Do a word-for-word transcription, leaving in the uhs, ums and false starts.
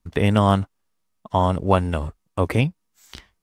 in on on OneNote. Okay,